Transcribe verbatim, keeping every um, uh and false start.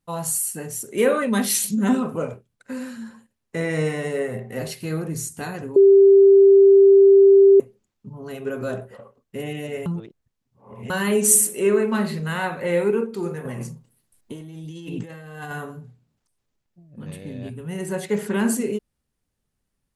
Nossa, eu imaginava, é, acho que é Eurostar, ou- não lembro agora, Ui. mas eu imaginava, é Eurotúnel mesmo. Ele liga, onde que ele É, liga mesmo? Acho que é França e